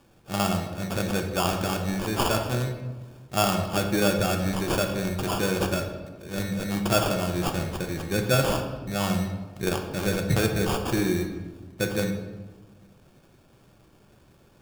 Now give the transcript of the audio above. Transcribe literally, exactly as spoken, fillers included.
um, in terms of God, God uses suffering. Um, I feel that God uses suffering to show that, and, and you touch on all these things, that He's with us, um, yeah, and there's a purpose to, that the